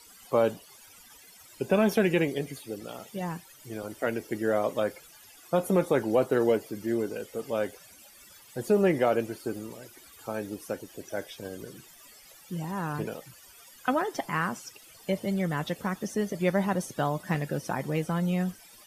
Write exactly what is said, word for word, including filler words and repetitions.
but but then I started getting interested in that. Yeah. You know, and trying to figure out like not so much like what there was to do with it, but like I certainly got interested in like kinds of psychic protection and yeah. You know. I wanted to ask if in your magic practices, have you ever had a spell kind of go sideways on you?